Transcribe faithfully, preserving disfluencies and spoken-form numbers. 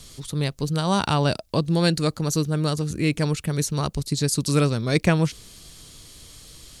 už som ja poznala, ale od momentu, ako ma zoznámila so jej kamoškami, som mala pocit, že sú to zrazu aj moje kamošky.